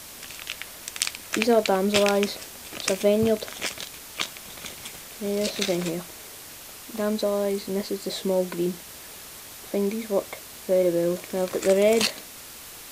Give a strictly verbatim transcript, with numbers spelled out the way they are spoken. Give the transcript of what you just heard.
Lisätään Danzais, Savenjot. This is in here. Danzais, and this is the small green. I find these work very well. Now I've got the red,